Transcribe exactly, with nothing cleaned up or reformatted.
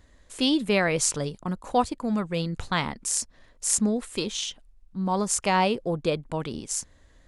Feed variously on aquatic or marine plants, small fish, molluscae or dead bodies.